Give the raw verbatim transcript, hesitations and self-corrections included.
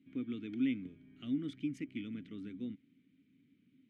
pueblo de Bulengo, a unos quince kilómetros de Goma.